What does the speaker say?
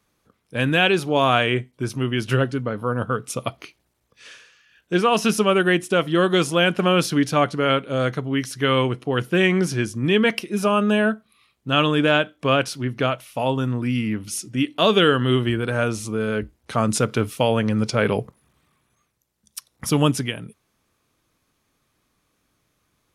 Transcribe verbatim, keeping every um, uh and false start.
And that is why this movie is directed by Werner Herzog. There's also some other great stuff. Yorgos Lanthimos, who we talked about uh, a couple weeks ago with Poor Things. His Nimic is on there. Not only that, but we've got Fallen Leaves, the other movie that has the concept of falling in the title. So once again,